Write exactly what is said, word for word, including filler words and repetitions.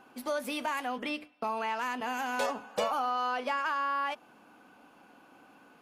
Explosiva, não brinca com ela não. Olha.